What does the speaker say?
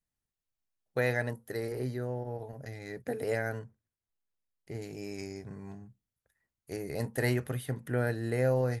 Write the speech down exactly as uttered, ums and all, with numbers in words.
juegan entre ellos, eh, pelean. eh, eh, Entre ellos, por ejemplo, el Leo